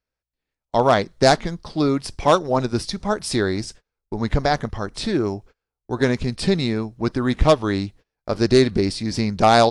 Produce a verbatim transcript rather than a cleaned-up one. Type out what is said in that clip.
All right, that concludes part one of this two-part series. When we come back in part two, we're going to continue with the recovery of the database using dial